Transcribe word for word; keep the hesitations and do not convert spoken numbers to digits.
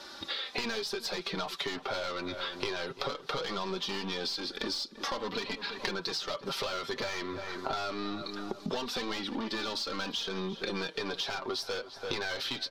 He knows that taking off Cooper and, you know, put, putting on the juniors is, is probably going to disrupt the flow of the game. Um, one thing we, we did also mention in the in the chat was that, you know, if you